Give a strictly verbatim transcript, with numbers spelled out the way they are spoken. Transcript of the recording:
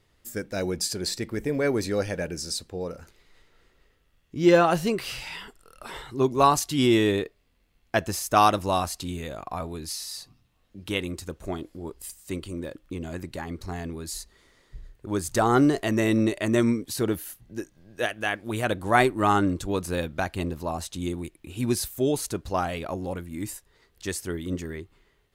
that they would sort of stick with him. Where was your head at as a supporter? Yeah, I think, look, last year, at the start of last year, I was getting to the point of thinking that, you know, the game plan was was done, and then and then sort of th- that that we had a great run towards the back end of last year. We, he was forced to play a lot of youth just through injury,